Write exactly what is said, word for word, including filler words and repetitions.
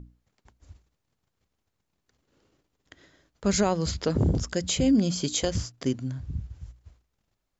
пожалуйста скачай мне сейчас стыдно